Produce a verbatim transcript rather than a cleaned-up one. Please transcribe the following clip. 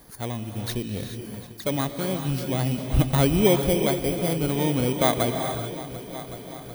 How long you been sitting here? So my friends was like, are you okay? Like they came in the room and they thought like